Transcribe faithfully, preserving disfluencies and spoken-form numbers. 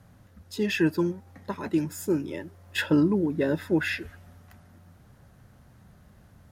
金世宗大定四年，陈鹿盐副使。